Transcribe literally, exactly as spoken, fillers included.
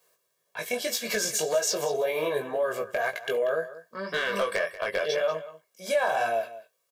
I think it's because it's less of a lane and more of a back door. Mm-hmm. Mm, okay, I got you. You know? Yeah.